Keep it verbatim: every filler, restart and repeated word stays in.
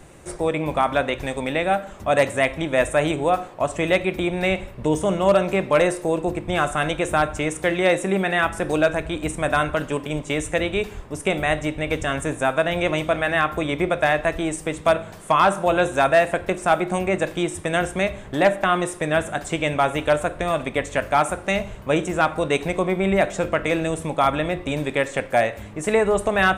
Scoring मुकाबला देखने को मिलेगा और एग्जैक्टली वैसा ही हुआ। ऑस्ट्रेलिया की टीम ने दो सौ नौ रन के बड़े स्कोर को कितनी आसानी के साथ चेस कर लिया। इसलिए मैंने आपसे बोला था कि इस मैदान पर जो टीम चेस करेगी उसके मैच जीतने के चांसेस ज़्यादा रहेंगे। वहीं पर मैंने आपको ये भी बताया था कि इस पिच पर फास्ट बॉलर्स ज़्यादा इफेक्टिव साबित होंगे, जबकि स्पिनर्स में लेफ्ट आर्म स्पिनर्स अच्छी गेंदबाजी कर सकते हैं और विकेट्स चटका सकते हैं। वही चीज़ आपको देखने को भी मिली। अक्षर पटेल ने उस मुकाबले में तीन विकेट्स चटकाए। इसलिए दोस्तों मैं आप